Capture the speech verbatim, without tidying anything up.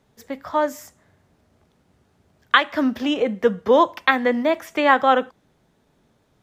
It's because I completed the book and the next day I got a